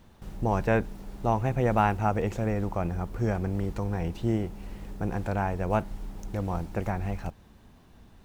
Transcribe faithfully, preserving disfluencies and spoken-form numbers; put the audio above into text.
หมอจะลองให้พยาบาลพาไปเอ็กซเรย์ดูก่อนนะครับเผื่อมันมีตรงไหนที่มันอันตรายแต่ว่าเดี๋ยวหมอจัดการให้ครับ